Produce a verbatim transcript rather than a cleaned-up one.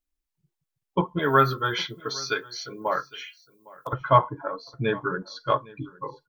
Book me a reservation for six in March at a coffee house neighbouring Scott Depot.